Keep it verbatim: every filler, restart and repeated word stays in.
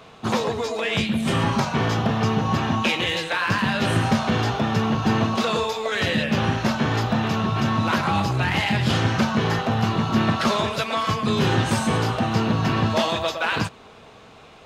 Cobra waits in his eyes, glow red like a flash. Comes a mongoose for the battle.